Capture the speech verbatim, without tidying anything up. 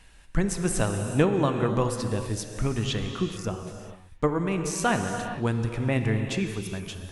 Prince Vasily no longer boasted of his protege Kutuzov, but remained silent when the commander-in-chief was mentioned.